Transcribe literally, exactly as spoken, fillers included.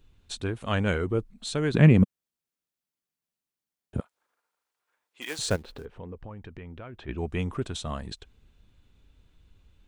Stiff, I know, but so is any man. He is sensitive on the point of being doubted or being criticized.